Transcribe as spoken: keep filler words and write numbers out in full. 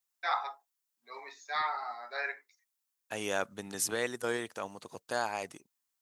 ساعة حتى، اللي هو مش ساعة direct. هي بالنسبة لي direct أو متقطعة عادي،